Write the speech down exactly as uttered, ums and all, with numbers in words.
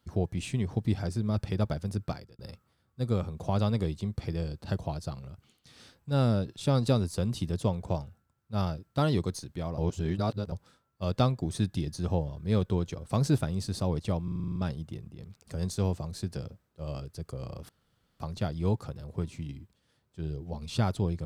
货币，虚拟货币还是妈赔到百分之百的呢，那个很夸张，那个已经赔得太夸张了。那像这样子整体的状况，那当然有个指标了，我属于拉那种。呃，当股市跌之后啊，没有多久，房市反应是稍微较慢一点点，可能之后房市的呃这个房价也有可能会去就是往下做一个